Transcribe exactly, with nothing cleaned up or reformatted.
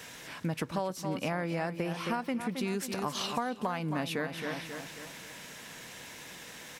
metropolitan area, they have introduced a hardline measure